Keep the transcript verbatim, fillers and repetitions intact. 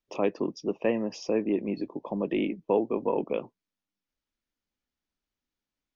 title to the famous Soviet musical comedy Volga Volga.